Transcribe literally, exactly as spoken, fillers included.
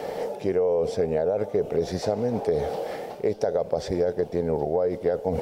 Quiero señalar que precisamente esta capacidad que tiene Uruguay, que ha construido